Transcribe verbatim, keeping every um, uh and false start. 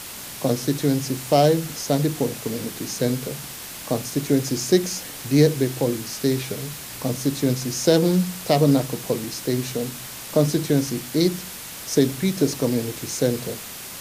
Constituency five, Sandy Point Community Center. Constituency six, Diet Bay Police Station. Constituency seven, Tabernacle Police Station. Constituency eight, Saint Peter's Community Center.